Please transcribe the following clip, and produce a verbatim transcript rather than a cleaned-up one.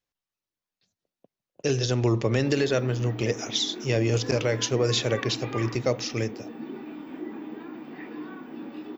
El desenvolupament de les armes nuclears i avions de reacció va deixar aquesta política obsoleta.